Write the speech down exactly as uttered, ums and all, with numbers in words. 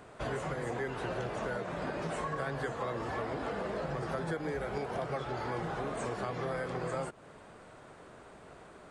Indian సిటిజన్స్గా thanks చెప్పాలనుకుంటున్నాము. మన కల్చర్ని ఈ రకంగా కాపాడుకుంటున్నందుకు, మన సాంప్రదాయాలను కూడా